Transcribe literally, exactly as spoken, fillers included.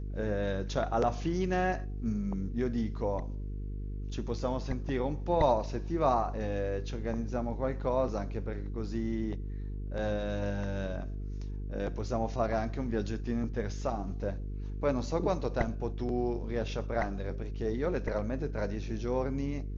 Eh, cioè, alla fine, mh, io dico, ci possiamo sentire un po', se ti va, eh, ci organizziamo qualcosa, anche perché così eh, eh, possiamo fare anche un viaggettino interessante. Poi non so quanto tempo tu riesci a prendere, perché io letteralmente tra dieci giorni